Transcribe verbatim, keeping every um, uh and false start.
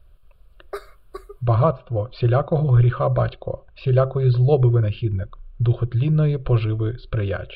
Багатство всілякого гріха батько, всілякої злоби винахідник, духотлінної поживи сприяч.